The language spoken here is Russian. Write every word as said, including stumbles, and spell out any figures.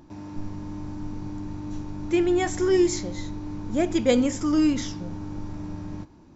ты меня слышишь я тебя не слышу